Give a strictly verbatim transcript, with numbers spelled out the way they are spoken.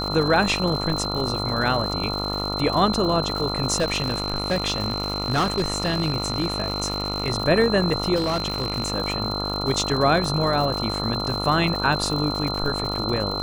the rational principles of morality, the ontological conception of perfection, notwithstanding its defects, is better than the theological conception, which derives morality from a divine, absolutely perfect will.